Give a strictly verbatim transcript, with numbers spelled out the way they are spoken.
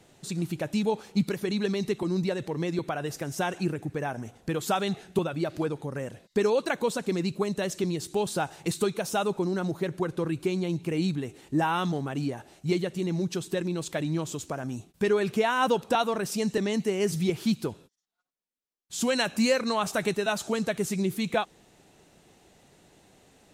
significativo y preferiblemente con un día de por medio para descansar y recuperarme. Pero saben, todavía puedo correr. Pero otra cosa que me di cuenta es que mi esposa, estoy casado con una mujer puertorriqueña increíble. La amo, María, y ella tiene muchos términos cariñosos para mí. Pero el que ha adoptado recientemente es viejito. Suena tierno hasta que te das cuenta que significa